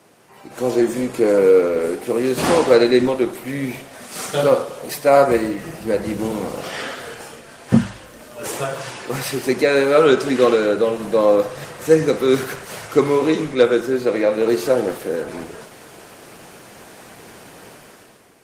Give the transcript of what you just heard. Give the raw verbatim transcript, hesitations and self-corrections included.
Et quand j'ai vu que, curieusement, un élément de plus stable, il m'a dit, bon... C'est carrément le truc dans le... Dans, dans, c'est un peu comme au ring, là, j'ai regardé Richard, il m'a fait...